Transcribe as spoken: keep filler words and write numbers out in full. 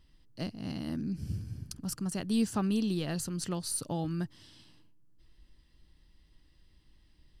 eh, vad ska man säga, det är ju familjer som slåss om